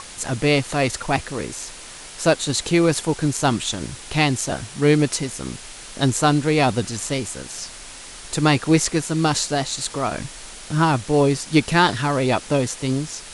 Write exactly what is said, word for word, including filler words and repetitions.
are barefaced quackeries, such as cures for consumption, cancer, rheumatism, and sundry other diseases, to make whiskers and moustaches grow. Ah, boys, you can't hurry up those things.